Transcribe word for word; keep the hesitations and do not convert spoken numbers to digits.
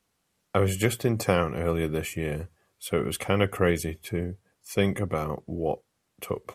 I was just in town earlier this year, so it was kinda crazy to think about what took place.